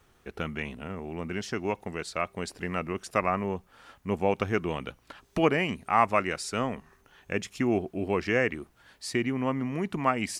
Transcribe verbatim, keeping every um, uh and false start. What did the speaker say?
também, né? O Londrina chegou a conversar com esse treinador que está lá no, no Volta Redonda. Porém, a avaliação é de que o, o Rogério seria um nome muito mais